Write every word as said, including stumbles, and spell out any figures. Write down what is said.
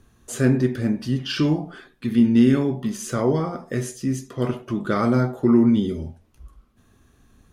Sendependiĝo Gvineo-Bisaŭa estis portugala kolonio.